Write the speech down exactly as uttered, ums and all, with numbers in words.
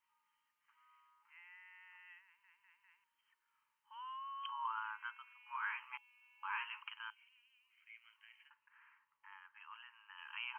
ده تصور علمي وعالم كده في منطقة بيقول إن أي